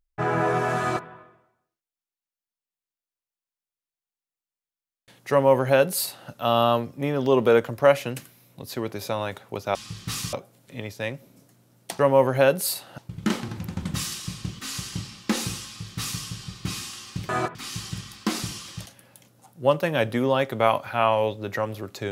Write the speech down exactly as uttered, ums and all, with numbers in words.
Drum overheads um, need a little bit of compression. Let's see what they sound like without anything. Drum overheads. One thing I do like about how the drums were tuned